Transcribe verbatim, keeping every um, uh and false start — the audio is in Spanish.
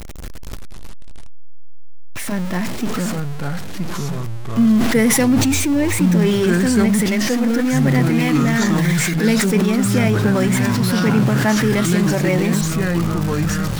Fantástico. Fantástico. Mm, te deseo muchísimo éxito y esta es una excelente oportunidad para tener la, la experiencia y, como dices tú, súper importante ir haciendo redes.